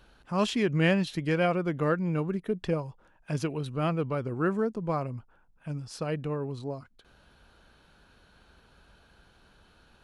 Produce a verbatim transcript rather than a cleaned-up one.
How she had managed to get out of the garden nobody could tell, as it was bounded by the river at the bottom, and the side door was locked.